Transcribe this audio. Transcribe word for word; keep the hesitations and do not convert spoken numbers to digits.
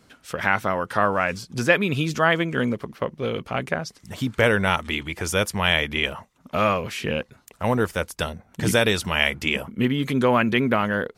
for half-hour car rides. Does that mean he's driving during the, the podcast? He better not be, because that's my idea. Oh, shit. I wonder if that's done, because that is my idea. Maybe you can go on Ding Donger.